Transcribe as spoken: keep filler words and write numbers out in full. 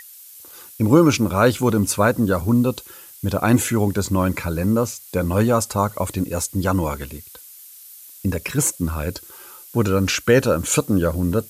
Im Römischen Reich wurde im zweiten Jahrhundert mit der Einführung des neuen Kalenders der Neujahrstag auf den ersten Januar gelegt. In der Christenheit wurde dann später im vierten Jahrhundert